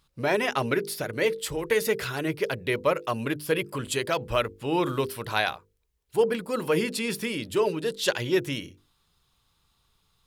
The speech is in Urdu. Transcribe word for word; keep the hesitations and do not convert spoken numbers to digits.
میں نے امرتسر میں ایک چھوٹے سے کھانے کے اڈے پر امرتسری کلچے کا بھرپور لطف اٹھایا۔ وہ بالکل وہی چیز تھی جو مجھے چاہیے تھی۔